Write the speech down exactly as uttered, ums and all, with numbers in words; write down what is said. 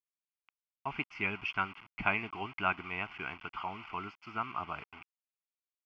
Offiziell bestand keine Grundlage mehr für ein vertrauensvolles Zusammenarbeiten.